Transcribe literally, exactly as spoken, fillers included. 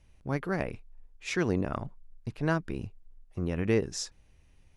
Why gray? Surely no, it cannot be, and yet it is.